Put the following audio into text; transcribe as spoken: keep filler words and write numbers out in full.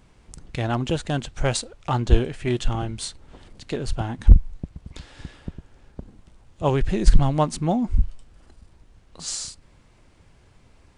Again, I'm just going to press undo a few times to get this back. I'll repeat this command once more.